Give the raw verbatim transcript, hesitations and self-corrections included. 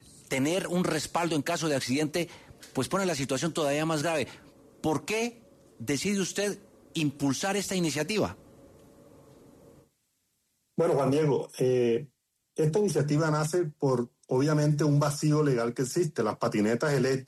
tener un respaldo en caso de accidente, pues pone la situación todavía más grave. ¿Por qué decide usted impulsar esta iniciativa? Bueno, Juan Diego, eh, esta iniciativa nace por, obviamente, un vacío legal que existe. Las patinetas eléctricas